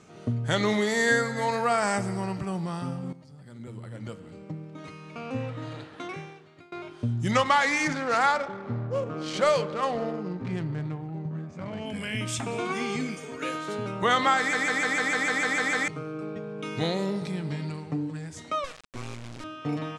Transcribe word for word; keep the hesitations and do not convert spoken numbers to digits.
And the wind's gonna rise and gonna blow my... I got another, I got another one. You know my easy rider, sure don't give me no rest. Oh like man, she won't give you no rest. Well, my won't give me no rest.